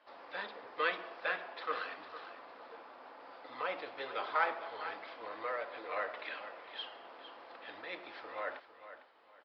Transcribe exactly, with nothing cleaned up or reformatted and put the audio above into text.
That might, that time might have been the high point for American art galleries, and maybe for art